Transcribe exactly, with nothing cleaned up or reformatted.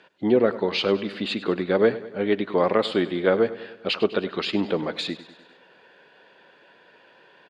Inolako zauri fisikorik gabe, ageriko arrazoirik gabe, askotariko sintomak ziren.